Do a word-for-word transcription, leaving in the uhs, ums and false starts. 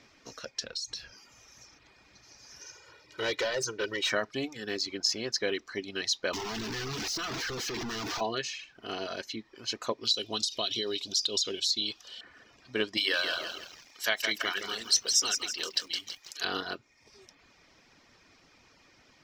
We'll cut test. Alright guys, I'm done resharpening, and as you can see, it's got a pretty nice bevel on it now. It's not a perfect round polish. Uh, a few, there's a couple, there's like one spot here where you can still sort of see a bit of the uh, factory grind lines, but it's not a big deal to me. Uh,